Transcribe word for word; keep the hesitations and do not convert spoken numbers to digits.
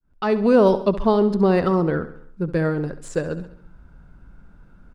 I will, upon my honor, the baronet said.